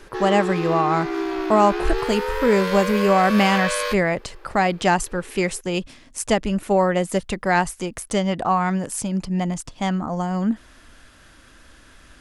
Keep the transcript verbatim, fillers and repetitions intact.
whatever you are, or I'll quickly prove whether you are man or spirit," cried Jasper fiercely, stepping forward as if to grasp the extended arm that seemed to menace him alone.